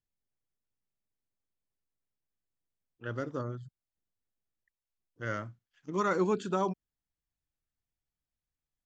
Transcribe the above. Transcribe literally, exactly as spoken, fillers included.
É verdade. É. Agora, eu vou te dar